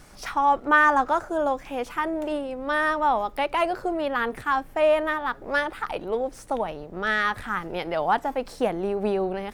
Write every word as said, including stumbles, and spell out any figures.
ชอบมากแล้วก็คือโลเคชั่นดีมากแบบว่าใกล้ๆก็คือมีร้านคาเฟ่น่ารักมากถ่ายรูปสวยมากค่ะเนี่ยเดี๋ยวว่าจะไปเขียนรีวิวนะคะ